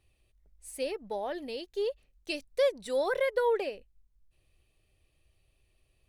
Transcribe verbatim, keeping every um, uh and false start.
ସେ ବଲ୍ ନେଇକି କେତେ ଜୋର୍‌ରେ ଦୌଡ଼େ!